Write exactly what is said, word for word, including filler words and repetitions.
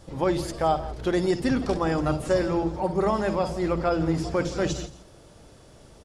Wojska, które nie tylko mają na celu obronę własnej lokalnej społeczności.